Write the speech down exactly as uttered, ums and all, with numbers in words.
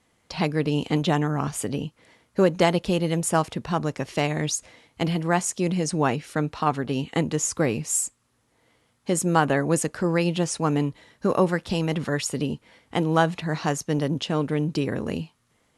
integrity, and generosity, who had dedicated himself to public affairs and had rescued his wife from poverty and disgrace. His mother was a courageous woman who overcame adversity and loved her husband and children dearly.